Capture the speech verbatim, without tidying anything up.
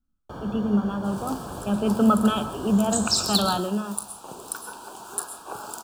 किसी को मना कर दो या फिर तुम अपना इधर करवा लो ना।